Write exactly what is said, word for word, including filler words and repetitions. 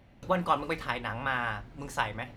วันก่อนมึงไปถ่ายหนังมามึงใส่ไหม